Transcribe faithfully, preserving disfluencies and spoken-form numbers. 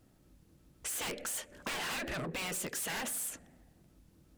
Six. I hope it'll be a success.